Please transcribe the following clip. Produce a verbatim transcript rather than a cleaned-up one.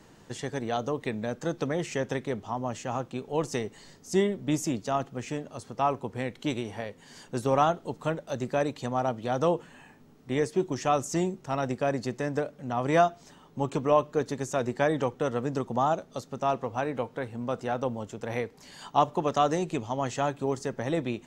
चंद्रशेखर यादव के नेतृत्व में क्षेत्र के भामा शाह की ओर से सीबीसी जांच मशीन अस्पताल को भेंट की गई है। इस दौरान उपखंड अधिकारी खेमाराम यादव, डीएसपी कुशाल सिंह, थानाधिकारी जितेंद्र नावरिया, मुख्य ब्लॉक चिकित्सा अधिकारी डॉक्टर रविंद्र कुमार, अस्पताल प्रभारी डॉक्टर हिम्मत यादव मौजूद रहे। आपको बता दें कि भामा शाह की ओर से पहले भी